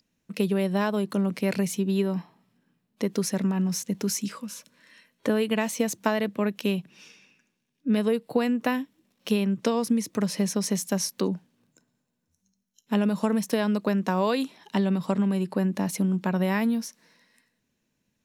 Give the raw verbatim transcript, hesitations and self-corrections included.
que yo he dado y con lo que he recibido de tus hermanos, de tus hijos. Te doy gracias, Padre, porque me doy cuenta que en todos mis procesos estás tú. A lo mejor me estoy dando cuenta hoy, a lo mejor no me di cuenta hace un par de años,